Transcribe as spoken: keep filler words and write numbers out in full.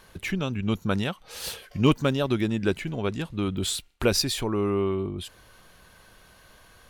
thune hein, d'une autre manière, une autre manière de gagner de la thune, on va dire, de, de se placer sur le